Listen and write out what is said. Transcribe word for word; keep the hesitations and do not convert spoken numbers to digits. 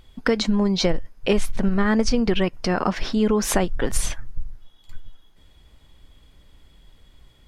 Pankaj Munjal is the Managing Director of Hero Cycles.